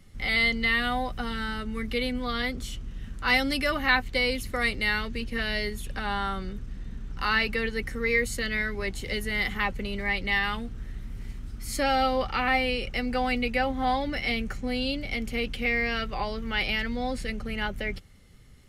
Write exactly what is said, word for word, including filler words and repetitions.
and now um, we're getting lunch. I only go half days for right now because um, I go to the career center, which isn't happening right now. So I am going to go home and clean and take care of all of my animals and clean out their